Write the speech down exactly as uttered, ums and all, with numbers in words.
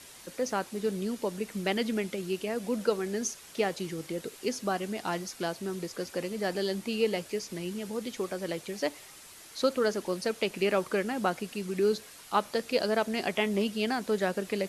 करते हैं, साथ में जो न्यू पब्लिक मैनेजमेंट है ये क्या है, गुड गवर्नेंस क्या चीज़ होती है। तो इस बारे में आज इस क्लास में हम डिस्कस करेंगे। ज़्यादा लेंथी ये लेक्चर्स नहीं है, बहुत ही छोटा सा लेक्चर्स है। सो थोड़ा सा कॉन्सेप्ट है क्लियर आउट करना है। बाकी की वीडियोस आप तक के अगर आपने अटेंड नहीं किए ना तो जाकर के